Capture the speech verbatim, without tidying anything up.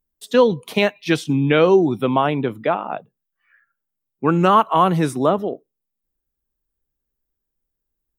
still can't just know the mind of God. We're not on his level.